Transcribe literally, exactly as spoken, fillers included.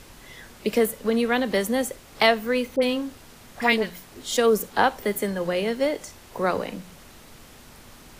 Because when you run a business, everything kind of shows up that's in the way of it growing.